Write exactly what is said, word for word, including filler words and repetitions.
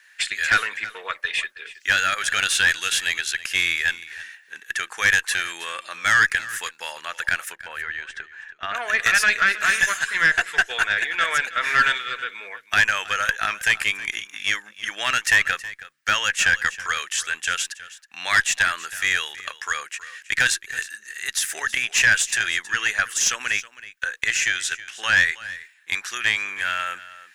actually yeah. telling people what they should do. Yeah, I was going to say listening is the key, and to equate it to uh, American football, not the kind of football you're used to. Uh, no, I, I, I, I watch the American football now, you know, and I'm learning a little bit more. I know, but I, I'm thinking you you want to take a Belichick approach than just march down the field approach, because it's four D chess, too. You really have so many uh, issues at play, including... Uh,